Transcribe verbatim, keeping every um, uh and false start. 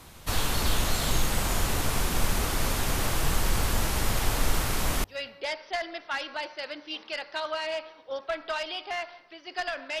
जो death cell में five by seven feet के रखा हुआ है, ओपन टॉयलेट है, फिजिकल और